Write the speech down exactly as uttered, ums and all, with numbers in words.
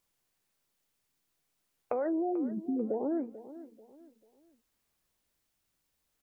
Oi, tudo bom?